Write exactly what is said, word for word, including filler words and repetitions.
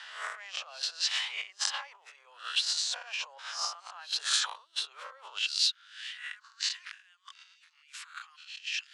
franchises entitle the owners to special, sometimes exclusive privileges, and protect them legally from competition.